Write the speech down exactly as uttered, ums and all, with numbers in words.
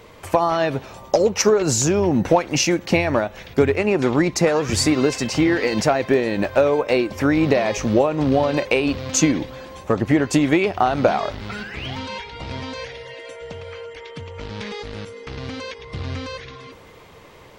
five Ultra Zoom point and shoot camera. Go to any of the retailers you see listed here and type in zero eight three dash one one eight two. For Computer T V, I'm Bauer.